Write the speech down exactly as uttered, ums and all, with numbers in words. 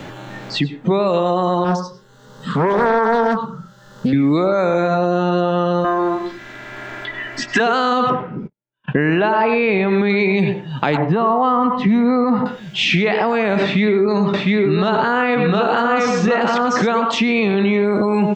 Support for the world. Stop lying me, I don't want to share with you. My voice is continue.